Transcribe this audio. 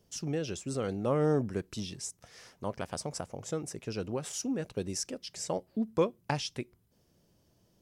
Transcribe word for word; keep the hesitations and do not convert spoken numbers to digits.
soumet, je suis un humble pigiste. Donc, la façon que ça fonctionne, c'est que je dois soumettre des sketchs qui sont ou pas achetés.